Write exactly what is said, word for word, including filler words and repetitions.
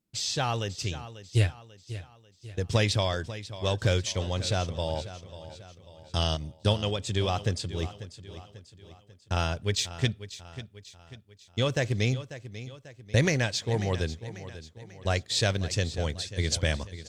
solid team. Yeah, yeah, yeah. That plays hard, well coached on one side of the ball. Um, don't know what to do offensively, uh, which could, you know what that could mean? They may not score more than like seven to ten points against Bama.